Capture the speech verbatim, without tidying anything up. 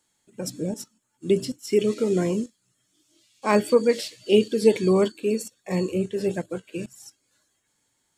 plus plus, digits zero to nine, alphabets A to Z lowercase and A to Z uppercase,